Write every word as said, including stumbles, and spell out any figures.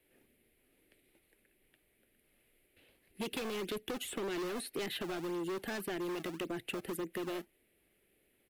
የኬንያ ጀቶች ሶማሊያ ውስጥ የአሸባብን ይዞታ ዛሬ መደብደባቸው ተዘገበ።